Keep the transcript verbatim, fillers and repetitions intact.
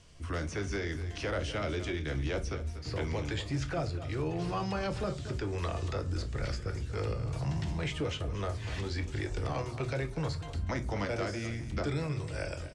influențeze chiar așa alegerile în viață? Sau poate știți cazuri. Eu am mai aflat câte una alta despre asta, adică am, mai știu așa, na, nu zic prieten, pe care îi cunosc. Mai comentarii, da. Trân,